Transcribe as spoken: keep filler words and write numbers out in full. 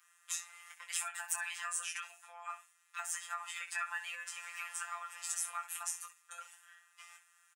Ich wollte dann sage ich aus der Styropor, passe ich auf, ich krieg da mal negative Gänsehaut, wenn ich das so anfasse. So, äh.